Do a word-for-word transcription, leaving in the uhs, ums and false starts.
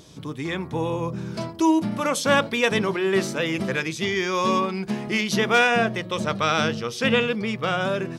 Tu tiempo, tu prosapia de nobleza y tradición, y llévate estos zapallos en el almíbar